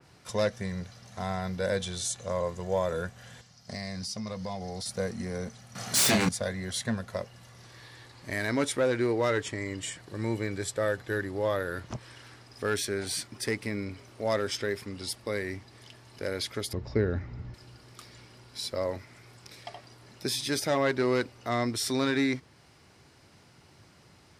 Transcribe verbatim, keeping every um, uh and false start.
collecting on the edges of the water and some of the bubbles that you see inside of your skimmer cup. And I much rather do a water change removing this dark dirty water versus taking water straight from display that is crystal clear. So this is just how I do it. Um, the salinity